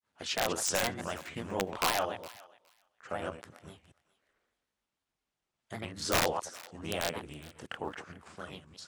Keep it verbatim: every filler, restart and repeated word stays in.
I shall ascend my funeral pile triumphantly, and exult in the agony of the torturing flames.